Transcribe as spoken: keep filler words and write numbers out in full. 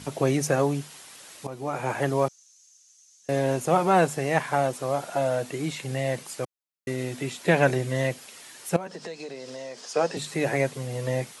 كويسة أوي وأجواءها حلوة. آه، سواء بقى سياحة، سواء آه، تعيش هناك، سواء تشتغل هناك، سواء تتاجر هناك، سواء تشتري حاجات من هناك.